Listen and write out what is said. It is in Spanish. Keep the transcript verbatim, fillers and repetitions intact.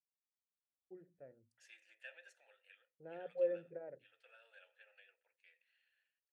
Full time. Sí, literalmente es como el el Nada otro puede lado entrar. el otro lado del agujero negro, porque